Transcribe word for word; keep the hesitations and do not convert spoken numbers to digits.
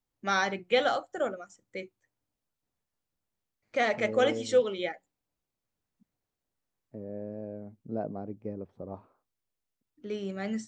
مع رجالة اكتر ولا مع ستات؟ ك ككواليتي آه شغل يعني. آه لا، مع رجالة بصراحة. ليه؟ مع ان